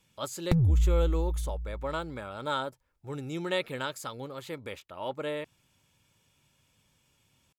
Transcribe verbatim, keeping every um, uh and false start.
असले कुशळ लोक सोंपेपणान मेळनात म्हूण निमण्या खिणाक सांगून अशें भेश्टावप रे?